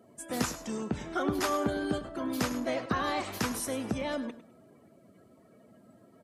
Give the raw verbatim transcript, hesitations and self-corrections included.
Let's do. I'm gonna look them in their eye and say, yeah.